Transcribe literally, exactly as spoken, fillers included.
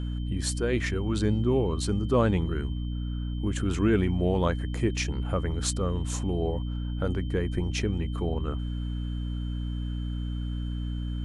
Eustacia was indoors in the dining room, which was really more like a kitchen, having a stone floor and a gaping chimney corner.